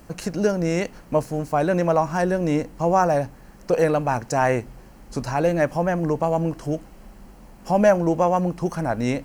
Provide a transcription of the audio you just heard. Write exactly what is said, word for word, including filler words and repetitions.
คิดเรื่องนี้มาฟูมไฟเรื่องนี้มาร้องไห้เรื่องนี้เพราะว่าอะไรตัวเองลำบากใจสุดท้ายเลยไงพ่อแม่มึงรู้ป่ะว่ามึงทุกข์พ่อแม่มึงรู้ป่ะว่ามึงทุกข์ขนาดนี้